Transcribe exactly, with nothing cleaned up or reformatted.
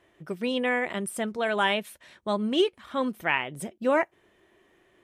greener and simpler life? Well, meet Home Threads, your